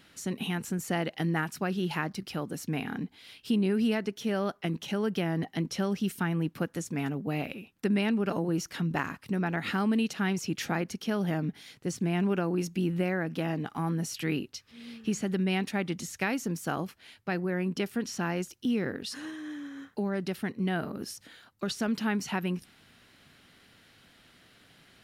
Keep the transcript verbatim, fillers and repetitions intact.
Hansen said, and that's why he had to kill this man. He knew he had to kill and kill again until he finally put this man away. The man would always come back. No matter how many times he tried to kill him, this man would always be there again on the street. Mm. He said the man tried to disguise himself by wearing different sized ears or a different nose, or sometimes having